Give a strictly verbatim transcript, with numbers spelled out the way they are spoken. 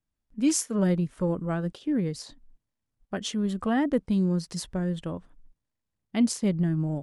This the lady thought rather curious, but she was glad the thing was disposed of, and said no more.